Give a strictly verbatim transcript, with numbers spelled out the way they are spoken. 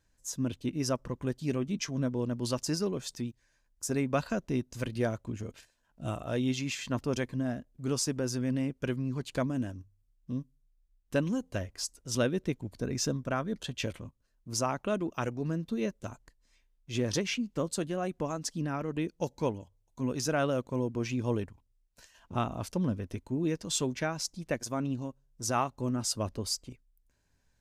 smrti i za prokletí rodičů nebo, nebo za cizoložství. Se dej bacha, ty tvrďáku, že? A, a Ježíš na to řekne, kdo si bez viny, první hoď kamenem. Hm? Tenhle text z Levitiku, který jsem právě přečetl, v základu argumentuje tak, že řeší to, co dělají pohanský národy okolo, okolo Izraele, okolo božího lidu. A, a v tom Levitiku je to součástí takzvaného zákona svatosti.